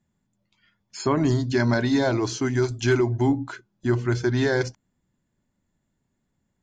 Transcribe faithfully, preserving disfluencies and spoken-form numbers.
Sony llamaría a los suyos Yellow Book y ofrecería estos